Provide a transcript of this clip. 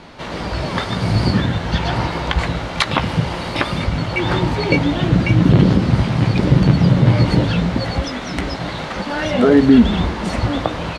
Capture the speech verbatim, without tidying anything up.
Very big.